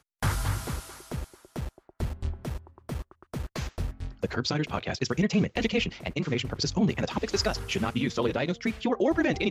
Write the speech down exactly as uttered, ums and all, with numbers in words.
The Curbsiders podcast is for entertainment, education, and information purposes only, and the topics discussed should not be used solely to diagnose, treat, cure, or prevent any